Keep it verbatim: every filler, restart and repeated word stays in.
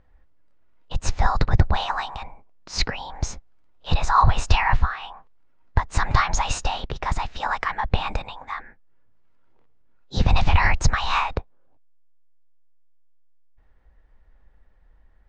It's filled with wailing and screams. It is always terrifying, but sometimes I stay because I feel like I'm abandoning them, even if it hurts my head.